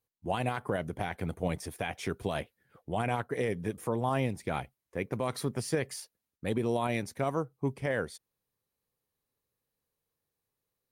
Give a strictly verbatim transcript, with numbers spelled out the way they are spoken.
Why not grab the pack and the points if that's your play? Why not for Lions guy? Take the Bucs with the six. Maybe the Lions cover. Who cares?